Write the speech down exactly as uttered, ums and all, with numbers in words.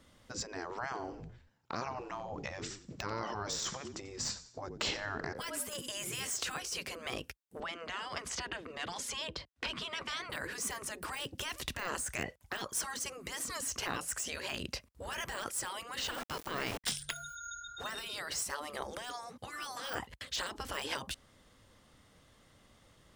in that realm, I don't know if diehard Swifties would care. What's the easiest choice you can make? Window instead of middle seat? Picking a vendor who sends a great gift basket? Outsourcing business tasks you hate? What about selling with Shopify? Whether you're selling a little or a lot, Shopify helps